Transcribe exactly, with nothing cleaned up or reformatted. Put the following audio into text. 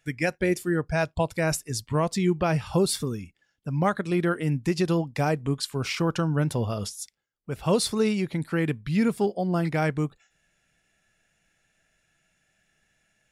The Get Paid for Your Pad podcast is brought to you by Hostfully, the market leader in digital guidebooks for short-term rental hosts. With Hostfully, you can create a beautiful online guidebook